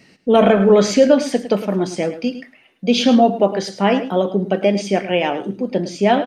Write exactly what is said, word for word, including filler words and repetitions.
La regulació del sector farmacèutic deixa molt poc espai a la competència real i potencial